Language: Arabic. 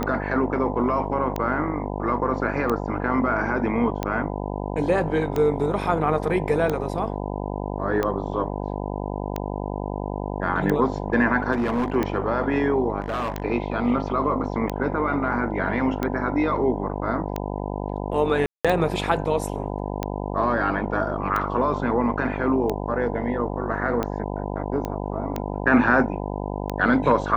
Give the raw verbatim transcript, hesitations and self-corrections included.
مكان حلو كده وكلها قرى، فاهم، كلها قرى سياحيه بس مكان بقى هادي موت، فاهم. اللي هي ب- ب- بنروحها من على طريق جلالة ده، صح؟ ايوه بالظبط. يعني بص، ايوه. الدنيا هناك هاديه موت وشبابي، وهتعرف تعيش يعني نفس الاجواء، بس مشكلتها بقى انها هاديه، يعني هي مشكلتها هاديه اوفر، فاهم. اه، ما لا، ما فيش حد اصلا. اه يعني انت مع خلاص، هو المكان حلو وقريه جميله وكل حاجه، بس انت انت هتزهق، فاهم، المكان هادي. يعني انت واصحابك